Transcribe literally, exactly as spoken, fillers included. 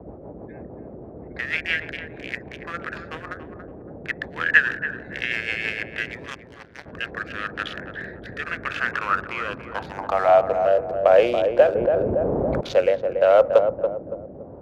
Yo diría que el tipo de persona que tú eres eh, te ayuda mucho en procesarte. Si tú eres una persona introvertida que casi nunca habla con nadie de tu país y tal, excelente, te adaptas